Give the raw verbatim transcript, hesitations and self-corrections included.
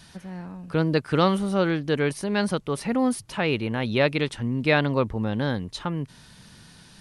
맞아요. 그런데 그런 소설들을 쓰면서 또 새로운 스타일이나 이야기를 전개하는 걸 보면은 참